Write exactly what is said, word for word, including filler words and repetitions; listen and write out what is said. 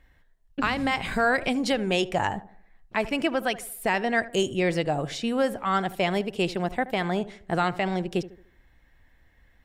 I met her in Jamaica. I think it was like seven or eight years ago. She was on a family vacation with her family. I was on a family vacation.